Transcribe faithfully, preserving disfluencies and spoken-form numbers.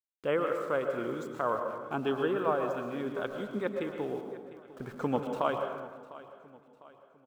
They were afraid to lose power, and they realized and knew that if you can get people to become uptight,